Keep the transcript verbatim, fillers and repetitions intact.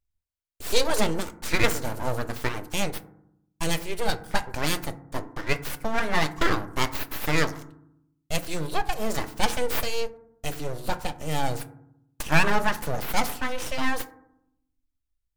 he was a net positive over the five games. And if you do a quick glance at the box score, you're like, oh, that's solid. If you look at his efficiency, if you look at his turnover to assist ratios,